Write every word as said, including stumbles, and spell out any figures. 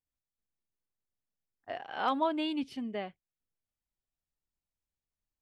E, ama o neyin içinde?